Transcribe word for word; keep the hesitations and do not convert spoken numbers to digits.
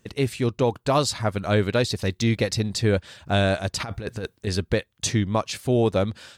if your dog does have an overdose, if they do get into a, a, a tablet that is a bit too much for them,